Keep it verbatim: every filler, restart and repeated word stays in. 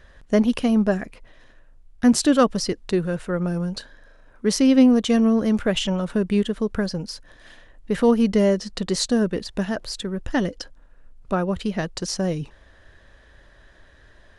Then he came back, and stood opposite to her for a moment, receiving the general impression of her beautiful presence, before he dared to disturb it, perhaps to repel it, by what he had to say.